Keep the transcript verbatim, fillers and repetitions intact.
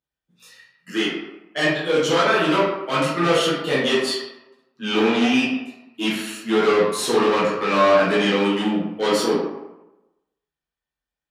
Great. And uh, Joanna, you know, entrepreneurship can get lonely if you're a solo entrepreneur, and then you know you also